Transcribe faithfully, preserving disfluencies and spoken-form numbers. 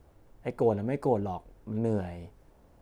ไอ้โกรธนะไม่โกรธหรอกมันเหนื่อย